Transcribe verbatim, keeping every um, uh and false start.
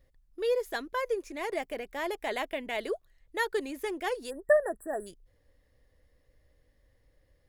మీరు సంపాదించిన రకరకాల కళాఖండాలు నాకు నిజంగా ఎంతో నచ్చాయి.